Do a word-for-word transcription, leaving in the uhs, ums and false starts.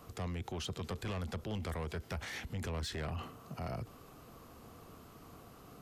tammikuussa tuota tilannetta puntaroit, että minkälaisia ää,